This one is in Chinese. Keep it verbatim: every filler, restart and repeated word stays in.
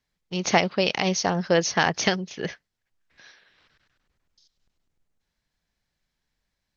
你才会爱上喝茶这样子。